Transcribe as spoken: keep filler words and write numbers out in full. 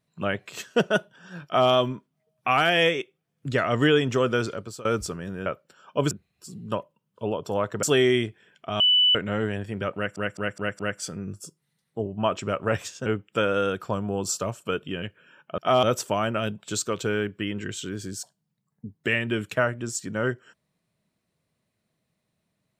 Like, um, I yeah, I really enjoyed those episodes. I mean, obviously, it's not a lot to like about. Obviously, uh, I don't know anything about Rex, Rex, Rex, Rex, Rex, and or much about Rex, the Clone Wars stuff. But you know, uh, that's fine. I just got to be introduced to this band of characters. You know.